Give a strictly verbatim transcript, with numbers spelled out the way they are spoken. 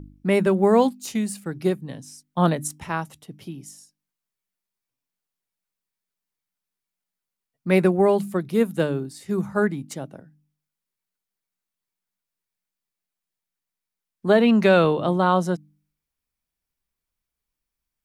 May the world choose forgiveness on its path to peace. May the world forgive those who hurt each other. Letting go allows us